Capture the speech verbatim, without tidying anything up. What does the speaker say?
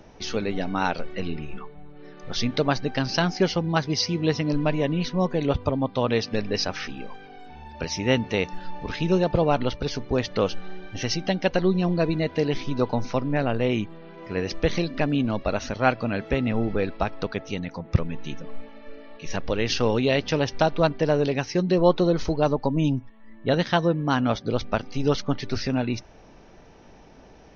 y suele llamar el lío. Los síntomas de cansancio son más visibles en el marianismo que en los promotores del desafío. El presidente, urgido de aprobar los presupuestos, necesita en Cataluña un gabinete elegido conforme a la ley que le despeje el camino para cerrar con el P N V el pacto que tiene comprometido. Quizá por eso hoy ha hecho la estatua ante la delegación de voto del fugado Comín y ha dejado en manos de los partidos constitucionalistas